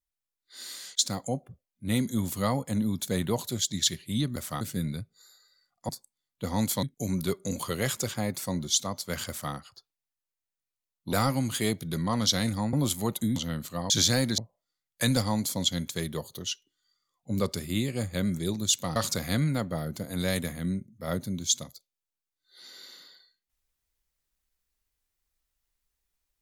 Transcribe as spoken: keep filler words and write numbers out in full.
Sta op, neem uw vrouw en uw twee dochters die zich hier bevinden, de hand van om de ongerechtigheid van de stad weggevaagd. Daarom grepen de mannen zijn hand, anders wordt u zijn vrouw, ze zeiden, en de hand van zijn twee dochters, omdat de Heere hem wilde sparen, bracht hem naar buiten en leidde hem buiten de stad.